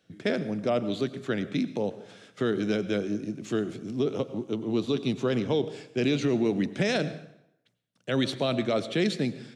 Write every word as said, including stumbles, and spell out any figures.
pen when God was looking for any people, for the, the for was looking for any hope that Israel will repent and respond to God's chastening.